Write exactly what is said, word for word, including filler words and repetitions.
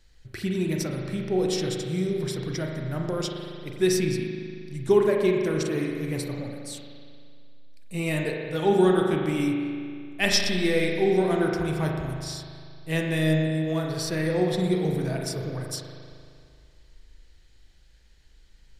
competing against other people. It's just you versus the projected numbers. It's this easy. You go to that game Thursday against the Hornets, and the over-under could be S G A over under twenty-five points. And then you want to say, oh, it's going to get over that. It's the Hornets.